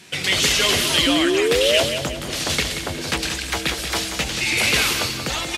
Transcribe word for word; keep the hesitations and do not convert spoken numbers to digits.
Me show the art of killing.